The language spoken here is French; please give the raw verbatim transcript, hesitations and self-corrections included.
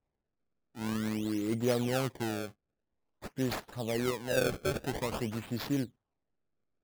Et également que je puisse travailler, mais je pense que c'est assez difficile